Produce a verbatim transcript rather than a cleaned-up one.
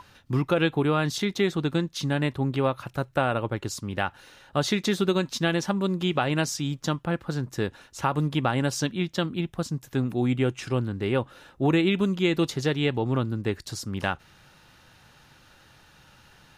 물가를 고려한 실질소득은 지난해 동기와 같았다라고 밝혔습니다. 어, 실질소득은 지난해 삼 분기 마이너스 이 점 팔 퍼센트, 사 분기 마이너스 일 점 일 퍼센트 등 오히려 줄었는데요. 올해 일 분기에도 제자리에 머물렀는데 그쳤습니다.